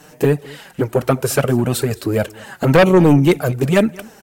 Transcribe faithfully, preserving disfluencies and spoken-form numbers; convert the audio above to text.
Lo importante es ser riguroso y estudiar. Adrián